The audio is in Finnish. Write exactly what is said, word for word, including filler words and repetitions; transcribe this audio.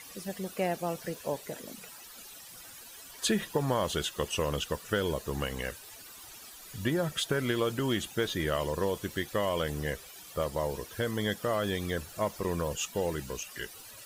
Tässä lukee Walfrid Åkerlund. Tsihko maasiskotsonesko kvellatumenge. Diak stellilla dui speciaalo rootipi kaalenge, tavaurut hemminge kaajenge, apruno skooliboske.